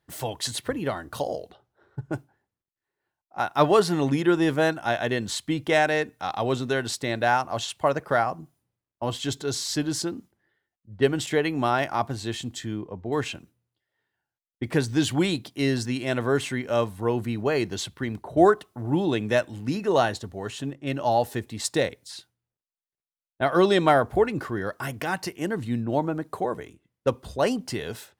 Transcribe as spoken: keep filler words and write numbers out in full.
folks, it's pretty darn cold. I wasn't a leader of the event. I, I didn't speak at it. I wasn't there to stand out. I was just part of the crowd. I was just a citizen demonstrating my opposition to abortion. Because this week is the anniversary of Roe v. Wade, the Supreme Court ruling that legalized abortion in all fifty states. Now, early in my reporting career, I got to interview Norma McCorvey, the plaintiff